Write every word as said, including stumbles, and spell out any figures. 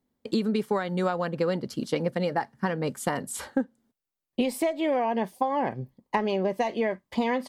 even before I knew I wanted to go into teaching, if any of that kind of makes sense. You said you were on a farm. I mean, was that your parents'